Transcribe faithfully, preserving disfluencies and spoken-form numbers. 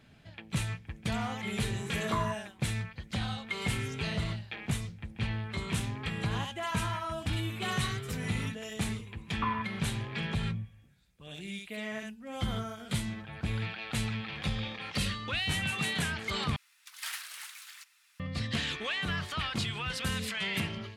Dog is there. Dog is there. My dog, he got three legs, but he can't run. Well, when I thought, when I thought you was my friend.